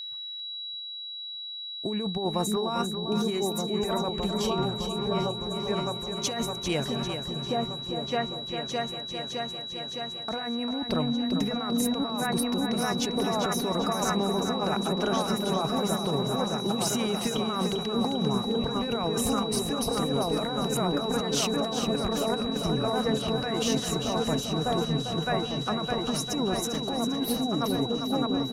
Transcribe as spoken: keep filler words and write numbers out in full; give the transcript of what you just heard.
У любого зла есть первопричина. Часть первая. Ранним утром двенадцатого августа тысяча триста сорок восьмого года от Рождества Христова Лусия Фернандо де Гома пробиралась сквозь пеструю, радостно говорящую, пытающуюся попасть на ту. Она пропустила церковную службу.